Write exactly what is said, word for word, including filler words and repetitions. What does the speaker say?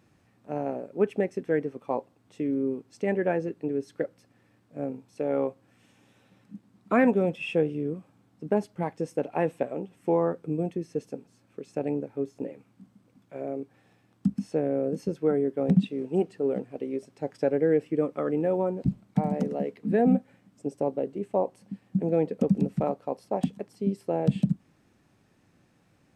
uh, which makes it very difficult to standardize it into a script. Um, so I'm going to show you the best practice that I've found for Ubuntu systems for setting the host name. Um, so this is where you're going to need to learn how to use a text editor. If you don't already know one, I like Vim. It's installed by default. I'm going to open the file called slash etsy slash